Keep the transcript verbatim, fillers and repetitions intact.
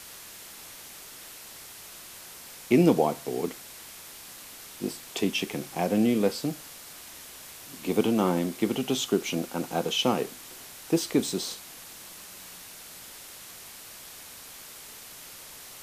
In the whiteboard, the teacher can add a new lesson, give it a name, give it a description, and add a shape. This gives us